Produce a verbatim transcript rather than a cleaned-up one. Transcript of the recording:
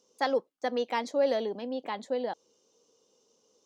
สรุปจะมีการช่วยเหลือหรือไม่มีการช่วยเหลือ